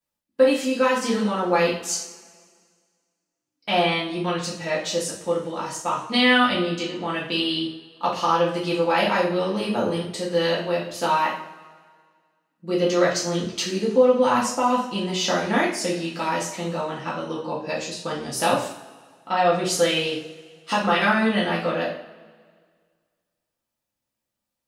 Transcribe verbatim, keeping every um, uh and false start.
But if you guys didn't want to wait and you wanted to purchase a portable ice bath now and you didn't want to be a part of the giveaway, I will leave a link to the website with a direct link to the portable ice bath in the show notes so you guys can go and have a look or purchase one yourself. I obviously have my own and I got it